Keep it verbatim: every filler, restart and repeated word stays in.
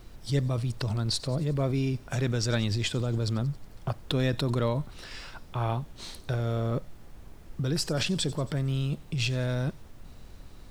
Je baví tohle, je baví hry bez hranic, když to tak vezmem. A to je to gro. A e, byli strašně překvapení, že